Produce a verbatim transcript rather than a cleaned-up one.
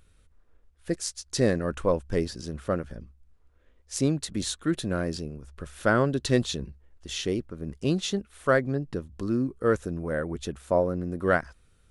fixed ten or twelve paces in front of him, seemed to be scrutinizing with profound attention the shape of an ancient fragment of blue earthenware which had fallen in the grass.